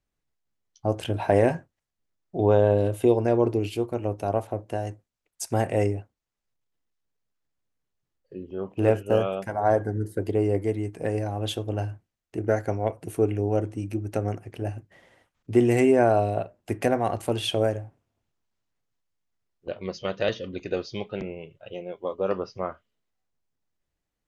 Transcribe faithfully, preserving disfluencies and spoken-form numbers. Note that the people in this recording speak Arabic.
قطر الحياة. وفي أغنية برضو للجوكر لو تعرفها، بتاعت اسمها آية، اللي هي الجوكر. بتاعت آه، كالعادة من الفجرية جريت آية على شغلها، تبيع كم عقد فل وورد يجيبوا تمن أكلها. دي اللي هي بتتكلم عن أطفال الشوارع. لا ما سمعتهاش قبل كده، بس ممكن يعني بجرب اسمعها.